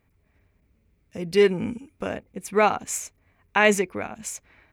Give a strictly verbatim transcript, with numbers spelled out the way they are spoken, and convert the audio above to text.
I didn't, but it's Russ. Isaac Russ.